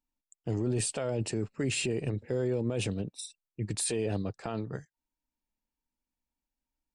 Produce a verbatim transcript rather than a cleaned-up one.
and really started to appreciate imperial measurements, you could say I'm a convert.